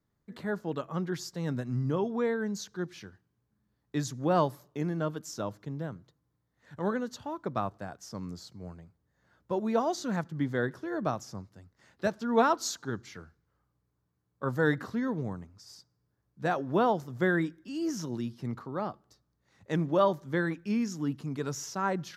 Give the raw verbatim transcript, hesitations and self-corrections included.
Be careful to understand that nowhere in Scripture is wealth in and of itself condemned. And we're going to talk about that some this morning. But we also have to be very clear about something, that throughout Scripture are very clear warnings that wealth very easily can corrupt, and wealth very easily can get us sidetracked